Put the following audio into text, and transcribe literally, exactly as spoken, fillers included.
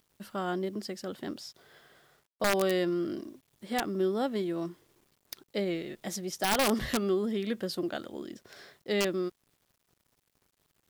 fra nitten seksoghalvfems. Og øhm, her møder vi jo, øh, altså vi starter jo med at møde hele persongalleriet. Øhm,